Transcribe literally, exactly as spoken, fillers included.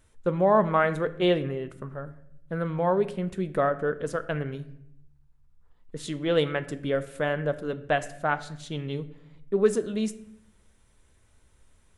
the more our minds were alienated from her, and the more we came to regard her as our enemy. If she really meant to be our friend after the best fashion she knew, it was at least